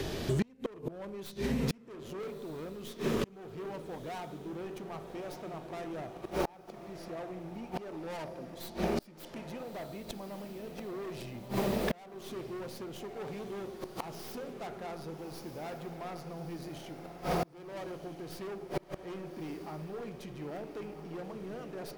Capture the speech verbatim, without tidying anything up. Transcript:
Vitor Gomes, de dezoito anos, que morreu afogado durante uma festa na praia artificial em Miguelópolis. Se despediram da vítima na manhã de hoje. Carlos chegou a ser socorrido à Santa Casa da cidade, mas não resistiu. O velório aconteceu entre a noite de ontem e a manhã desta